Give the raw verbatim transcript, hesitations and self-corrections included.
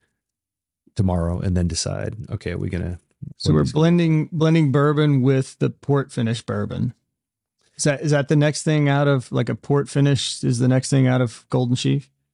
tomorrow and then decide, okay, we're going to. So we're blending, blending bourbon with the port finish bourbon. Is that, is that the next thing out of like a port finish is the next thing out of Golden Sheaf?